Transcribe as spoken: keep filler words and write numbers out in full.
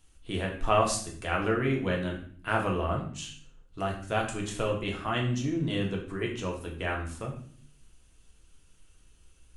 He had passed the gallery when an avalanche, like that which fell behind you near the bridge of the Ganther,